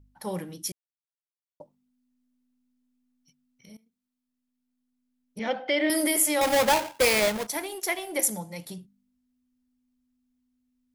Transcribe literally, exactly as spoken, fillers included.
通る道。やってるんですよ。もうだって、もうチャリンチャリンですもんね、きっ